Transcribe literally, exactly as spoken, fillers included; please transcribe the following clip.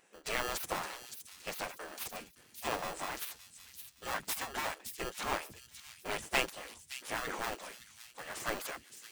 Dear Mister, he said earnestly, in a low voice, you are still not in time. We thank you very humbly for your friendship.